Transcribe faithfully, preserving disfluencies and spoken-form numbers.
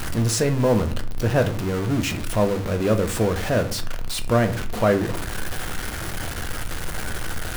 In the same moment, the head of the Aruji, followed by the other four heads, sprang at Kwairyō.